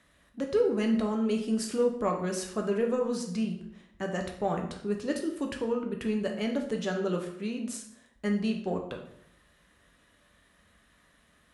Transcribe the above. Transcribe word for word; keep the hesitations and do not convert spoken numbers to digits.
The two went on making slow progress, for the river was deep at that point, with little foothold between the end of the jungle of reeds and deep water.